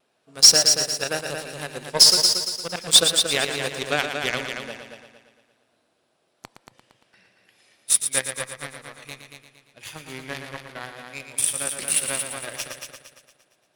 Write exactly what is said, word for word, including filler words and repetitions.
المسائل الثلاثة في هذا الفصل، ونحن سنمضي عليها تباعا بعون الله. بسم الله الرحمن الرحيم. الحمد لله رب العالمين، والصلاة والسلام على أشرف